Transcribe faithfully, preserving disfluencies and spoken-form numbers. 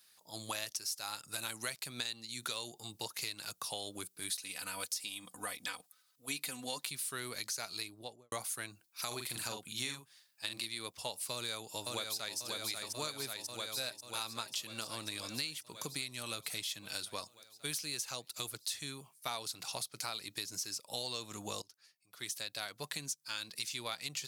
on where to start, then I recommend you go and book in a call with Boostly and our team right now. We can walk you through exactly what we're offering, how we can help you, and give you a portfolio of websites that we have worked with that are matching not only your niche, but could be in your location as well. Boostly has helped over two thousand hospitality businesses all over the world increase their direct bookings. And if you are interested